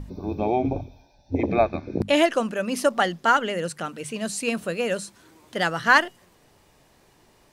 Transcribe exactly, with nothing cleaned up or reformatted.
Fruta bomba y plátano. Es el compromiso palpable de los campesinos cienfuegueros, trabajar